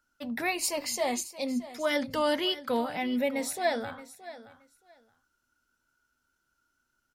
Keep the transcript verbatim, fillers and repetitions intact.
It had great success in Puerto Rico and Venezuela.